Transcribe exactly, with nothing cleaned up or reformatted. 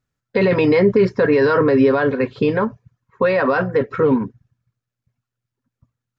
El eminente historiador medieval Regino fue abad de Prüm.